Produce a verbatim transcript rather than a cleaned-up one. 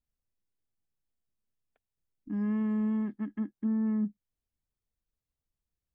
Mm, mm, mm, mm.